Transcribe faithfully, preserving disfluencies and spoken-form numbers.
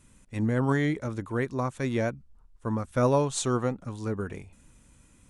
in memory of the great Lafayette, from a fellow servant of liberty.